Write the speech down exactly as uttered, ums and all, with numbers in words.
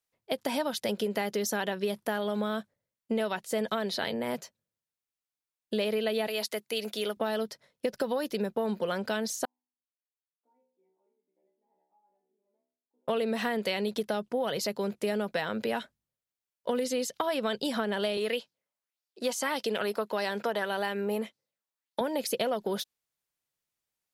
että hevostenkin täytyy saada viettää lomaa, ne ovat sen ansainneet. Leirillä järjestettiin kilpailut, jotka voitimme Pompulan kanssa. Olimme häntä ja Nikitaa puoli sekuntia nopeampia. Oli siis aivan ihana leiri. Ja sääkin oli koko ajan todella lämmin. Onneksi elokuussa